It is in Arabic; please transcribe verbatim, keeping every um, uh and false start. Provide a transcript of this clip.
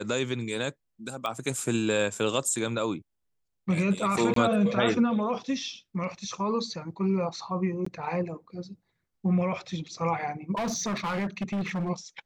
دايفنج هناك. دهب على فكره في ال- في الغطس جامده قوي، بجد يعني على فوق ما فكرة انت عارف تتخيل. ان انا ما روحتش ما روحتش خالص، يعني كل اصحابي يقولوا تعالى وكذا، وما روحتش بصراحة، يعني مقصر في حاجات كتير في مصر.